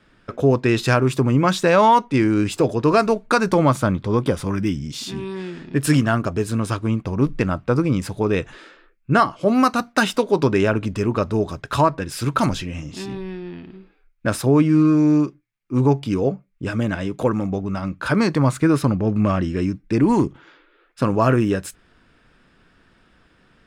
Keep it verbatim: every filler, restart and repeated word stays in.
肯定してはる人もいましたよっていう一言がどっかでトーマスさんに届きゃそれでいいし、うん、で次なんか別の作品撮るってなった時にそこでなほんまたった一言でやる気出るかどうかって変わったりするかもしれへんし、うん、だそういう動きをやめない。これも僕何回も言ってますけど、そのボブ・マーリーが言ってるその悪いやつ